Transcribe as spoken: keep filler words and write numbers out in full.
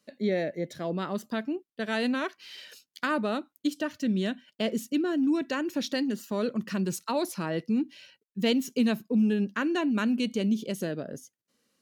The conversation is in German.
ihr, ihr Trauma auspacken, der Reihe nach. Aber ich dachte mir, er ist immer nur dann verständnisvoll und kann das aushalten, wenn es um einen anderen Mann geht, der nicht er selber ist.